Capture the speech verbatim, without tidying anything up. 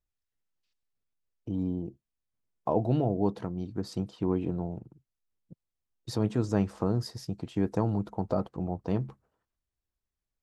E alguma ou outro amigo, assim, que hoje eu não. Principalmente os da infância, assim, que eu tive até um muito contato por um bom tempo.